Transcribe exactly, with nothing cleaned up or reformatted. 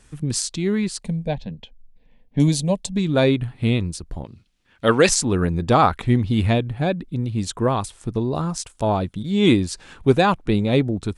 of mysterious combatant who was not to be laid hands upon, a wrestler in the dark whom he had had in his grasp for the last five years without being able to